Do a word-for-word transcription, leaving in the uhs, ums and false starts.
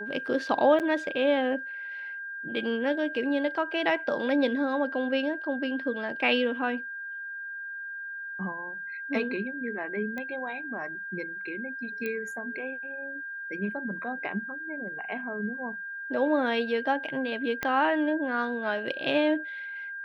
Vẽ cửa sổ á, nó sẽ, ơ, định nó có, kiểu như, nó có cái đối tượng nó nhìn hơn ở ngoài công viên á, công viên thường là cây đồ thôi. Ồ, ê, Ừm. kiểu, giống như là, đi mấy cái quán mà nhìn, kiểu, nó chill chill xong cái tự nhiên có mình có cảm hứng để mình vẽ hơn, đúng hông? Đúng rồi, vừa có cảnh đẹp, vừa có nước ngon ngồi vẽ.